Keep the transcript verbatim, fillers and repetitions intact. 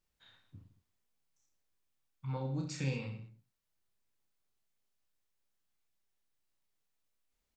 موجود فين؟